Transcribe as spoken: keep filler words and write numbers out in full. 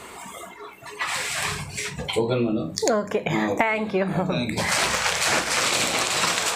Okay madam. Okay, thank you.